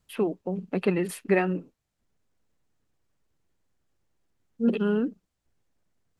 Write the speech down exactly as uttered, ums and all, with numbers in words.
Suco, aqueles gran... Uhum.